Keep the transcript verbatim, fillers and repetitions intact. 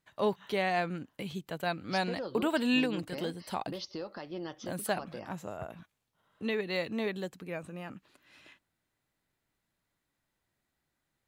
Och eh, hittat den. Men, och då var det lugnt ett litet tag. Men sen, alltså, nu är det, nu är det lite på gränsen igen.